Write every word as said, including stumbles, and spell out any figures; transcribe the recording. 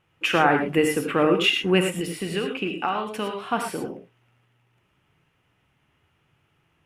tried this approach with the Suzuki Alto Hustle.